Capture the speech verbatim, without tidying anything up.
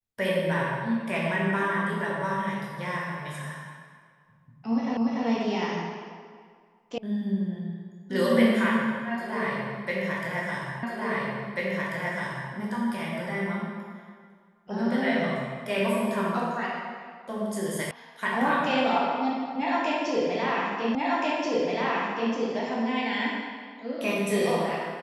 เป็นแบบแกงบ้านๆที่แบบว่าหากินยากเอาไหมคะโอ้ยอะไรดีอ่ะอืมหรือว่าเป็นผัดก็ได้เป็นผัดก็ได้ค่ะก็ได้เป็นผัดก็ได้ค่ะไม่ต้องแกงก็ได้มั้งโอ้เอไม่เป็นไรหรอกอแกงก็คงทเอาผัดำต้มจืดใส่ผัดอ๋อผักเอาแกงเหรองั้นงั้นเอาแกงจืดไหมล่ะแกงงั้นเอาแกงจืดไหมล่ะแกงจืดก็ทำง่ายนะเออแกงจืดนึกออกแล้ว